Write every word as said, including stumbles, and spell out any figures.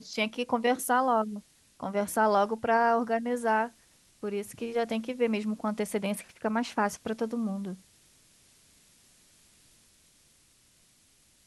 tinha que conversar logo. Conversar logo para organizar. Por isso que já tem que ver mesmo com antecedência que fica mais fácil para todo mundo.